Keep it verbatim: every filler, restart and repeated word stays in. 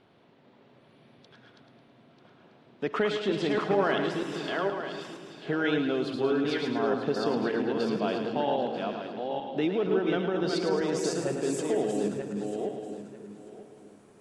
The Christians in Corinth, hearing those words from our epistle written to them by Paul, they would remember the stories that had been told